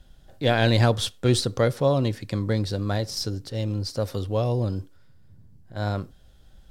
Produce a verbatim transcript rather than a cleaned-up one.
yeah, it only helps boost the profile, and if you can bring some mates to the team and stuff as well, and um,